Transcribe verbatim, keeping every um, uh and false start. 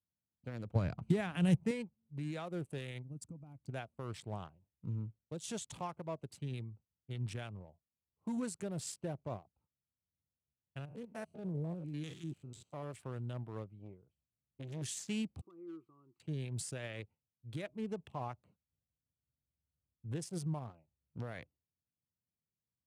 during the playoffs. Yeah, and I think the other thing, let's go back to that first line. Mm-hmm. Let's just talk about the team in general. Who is going to step up? And I think that's been one of the issues for the Stars for a number of years. And you see players on teams say, get me the puck. This is mine. Right.